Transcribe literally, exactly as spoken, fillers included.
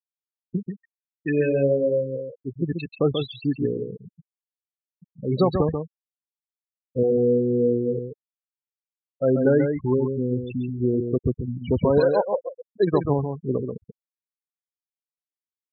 Et euh, une petite phrase du style, euh, par exemple, hein, euh, I like when she's uh, exemple,